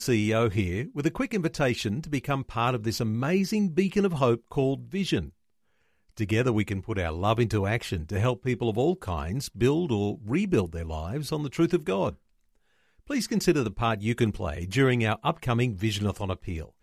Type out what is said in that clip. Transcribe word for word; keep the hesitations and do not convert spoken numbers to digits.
C E O here with a quick invitation to become part of this amazing beacon of hope called Vision. Together we can put our love into action to help people of all kinds build or rebuild their lives on the truth of God. Please consider the part you can play during our upcoming Vision-a-thon appeal.